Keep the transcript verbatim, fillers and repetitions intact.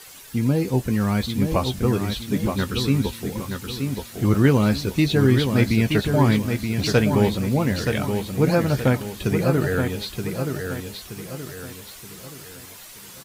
You may open your eyes to new possibilities that you've never seen before. You would realize that these areas may be intertwined, and setting goals in one area would have an effect to the other areas, to the other areas, to the other areas, to the other areas.